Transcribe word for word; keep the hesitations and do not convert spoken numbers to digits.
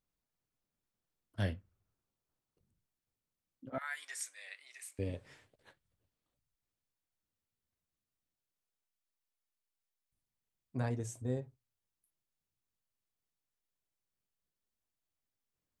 はい。ああ、いいですね。いいですね。ないですね。